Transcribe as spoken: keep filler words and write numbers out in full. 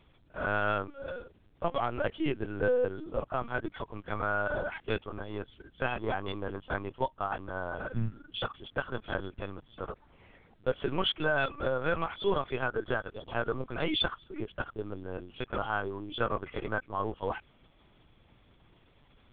طبعا أكيد الأرقام هذه بحكم كما حكيت أن هي سهل يعني أن الإنسان يتوقع أن الشخص يستخدم في هذه الكلمة السر، بس المشكلة غير محصورة في هذا الجانب. يعني هذا ممكن أي شخص يستخدم الفكرة هاي ويجرب الكلمات المعروفة واحدة.